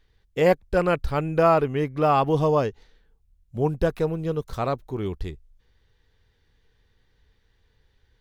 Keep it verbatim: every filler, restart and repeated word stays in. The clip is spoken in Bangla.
একটানা ঠাণ্ডা আর মেঘলা আবহাওয়ায় মনটা কেমন যেন খারাপ করে ওঠে।